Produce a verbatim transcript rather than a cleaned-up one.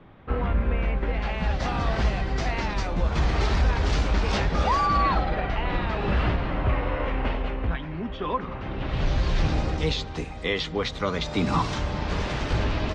Hay mucho oro. Este es vuestro destino.